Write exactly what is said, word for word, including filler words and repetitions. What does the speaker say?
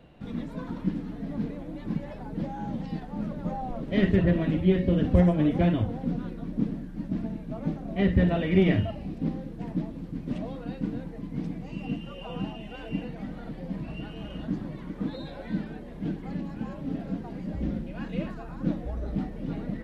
Este es el manifiesto del pueblo mexicano. Esta es la alegría.